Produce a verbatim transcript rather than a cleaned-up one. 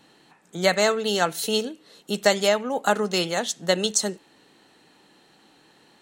Lleveu-li el fil i talleu-lo a rodelles de mig centímetre.